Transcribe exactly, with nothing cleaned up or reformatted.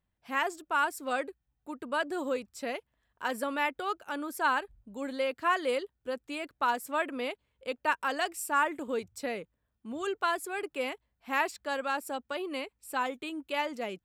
Hatched password कूटबद्ध होइत छै आ जोमैटोक अनुसार गूढ़लेखा लेल प्रत्येक पासवर्डमे एकटा अलग 'साल्ट' होइत छै, मूल पासवर्डकेँ हैश करबासँ पहिने साल्टिंग कयल जायत।